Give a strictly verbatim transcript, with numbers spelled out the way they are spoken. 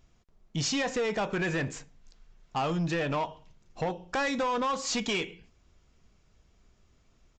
石屋製菓プレゼンツアウンジェイの北海道の四季。